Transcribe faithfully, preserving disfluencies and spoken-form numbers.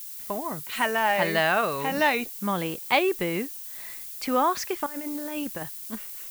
Forbes. Hello. Hello. Hello. Molly Abu, to ask if I'm in labour.